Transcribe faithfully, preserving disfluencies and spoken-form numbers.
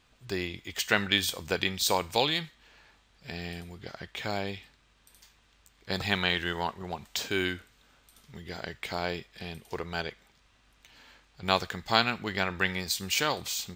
the extremities of that inside volume, and we'll go OK. And how many do we want? We want two. We go OK and automatic. Another component, we're going to bring in some shelves, some